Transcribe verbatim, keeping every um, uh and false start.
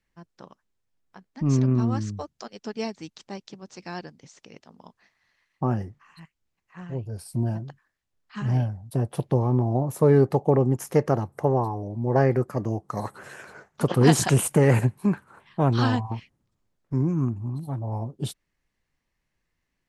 あと、あ、うー何しろパワースポん。ットにとりあえず行きたい気持ちがあるんですけれども、はい。はい。はい。そうですね。また、はい。ねえ。じゃあちょっとあの、そういうところ見つけたらパワーをもらえるかどうか、ちょっと意識してあはい。の、うん、あの、